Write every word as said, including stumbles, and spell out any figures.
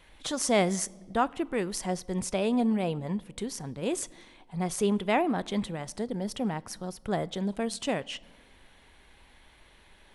Rachel says, Doctor Bruce has been staying in Raymond for two Sundays and has seemed very much interested in Mister Maxwell's pledge in the First Church.